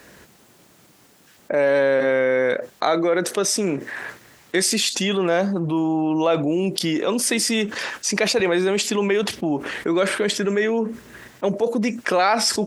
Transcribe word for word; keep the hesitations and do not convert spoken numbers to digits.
É, agora, tipo assim, esse estilo, né, do Lagoon, que eu não sei se se encaixaria, mas é um estilo meio, tipo, eu gosto que é um estilo meio, é um pouco de clássico